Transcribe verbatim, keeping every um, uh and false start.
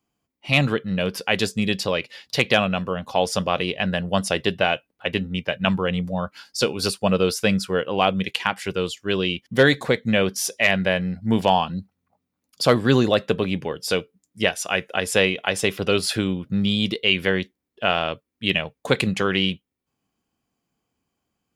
handwritten notes. I just needed to like take down a number and call somebody. And then once I did that, I didn't need that number anymore. So it was just one of those things where it allowed me to capture those really very quick notes and then move on. So I really like the boogie board. So yes, I, I say I say for those who need a very uh, you know quick and dirty